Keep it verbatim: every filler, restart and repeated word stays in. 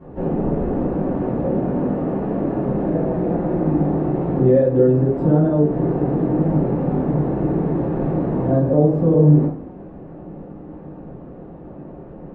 Yeah, there is a tunnel, and also